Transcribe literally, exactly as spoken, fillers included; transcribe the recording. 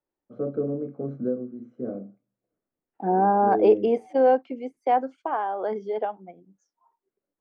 Só que eu não me considero um viciado. Ah, porque... isso é o que o viciado fala, geralmente.